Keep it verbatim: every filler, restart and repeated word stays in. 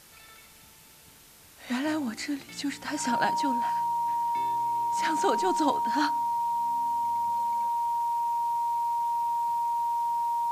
原来我这里就是他想来就来，想走就走的。